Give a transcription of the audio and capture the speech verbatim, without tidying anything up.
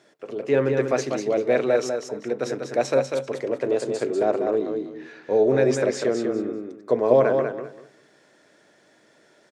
relativamente fácil igual verlas completas en tu casa, pues porque no tenías un celular, ¿no? Y, o una distracción como ahora, ¿no?